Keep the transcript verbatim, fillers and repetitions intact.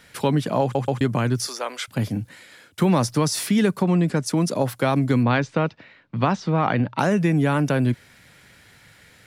Ich freue mich auch, auch wir beide zusammen sprechen. Thomas, du hast viele Kommunikationsaufgaben gemeistert. Was war in all den Jahren deine